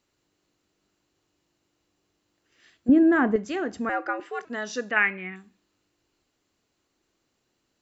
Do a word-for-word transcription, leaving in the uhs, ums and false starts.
Не надо делать мое комфортное ожидание.